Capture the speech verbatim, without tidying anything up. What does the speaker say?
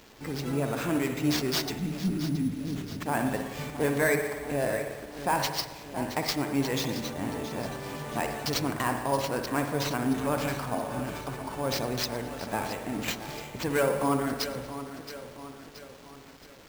because we have a hundred pieces to time, but they're very uh, fast and excellent musicians. And uh, I just want to add also, it's my first time in Dvorak Hall, and of course I always heard about it, and it's, it's a real honor. It's a real honor.